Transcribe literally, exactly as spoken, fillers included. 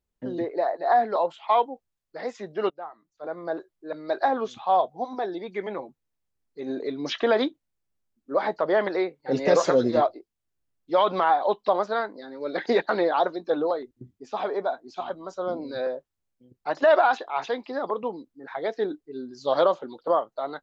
لاهله او اصحابه بحيث يدوا له الدعم. فلما لما الاهل واصحاب هم اللي بيجي منهم المشكله دي، الواحد طب يعمل ايه؟ يعني يروح يقعد مع قطه مثلا يعني، ولا يعني عارف انت اللي هو يصاحب ايه بقى؟ يصاحب مثلا هتلاقي بقى عشان كده برضو من الحاجات الظاهره في المجتمع بتاعنا